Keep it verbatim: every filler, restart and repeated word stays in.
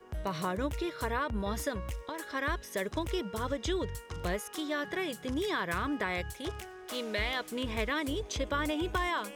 पहाड़ों के खराब मौसम और खराब सड़कों के बावजूद बस की यात्रा इतनी आरामदायक थी कि मैं अपनी हैरानी छिपा नहीं पाया।